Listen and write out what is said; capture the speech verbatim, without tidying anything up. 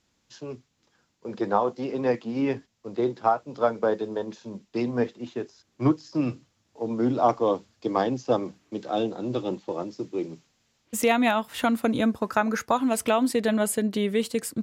Und genau die Energie und den Tatendrang bei den Menschen, den möchte ich jetzt nutzen, um Mühlacker gemeinsam mit allen anderen voranzubringen. Sie haben ja auch schon von Ihrem Programm gesprochen. Was glauben Sie denn, was sind die wichtigsten